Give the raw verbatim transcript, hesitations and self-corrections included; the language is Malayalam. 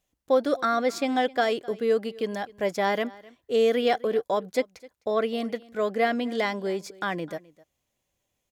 പൊതു ആവശ്യങ്ങൾക്കായി ഉപയോഗിക്കുന്ന പ്രചാരം ഏറിയ ഒരു ഒബ്ജക്റ്റ് ഓറിയന്റഡ് പ്രോഗ്രാമിംഗ് ലാംഗ്വേജ് ആണിത്.